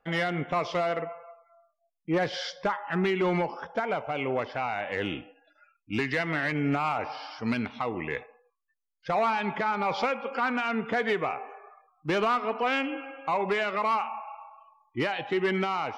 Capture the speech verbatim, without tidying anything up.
أن ينتصر يستعمل مختلف الوسائل لجمع الناس من حوله، سواء كان صدقا أم كذبا، بضغط أو بإغراء، يأتي بالناس